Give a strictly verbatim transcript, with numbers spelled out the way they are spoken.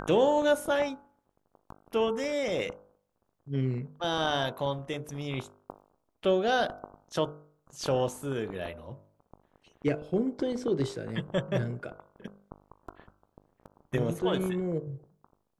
動画サイトで、うん。まあ、コンテンツ見る人がちょっと少数ぐらいの。いや、本当にそうでしたね。なんか、でも本当そうですよ。にもう、